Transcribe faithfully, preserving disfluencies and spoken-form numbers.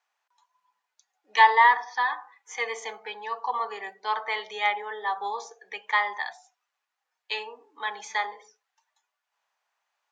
Galarza se desempeñó como director del diario La Voz de Caldas, en Manizales.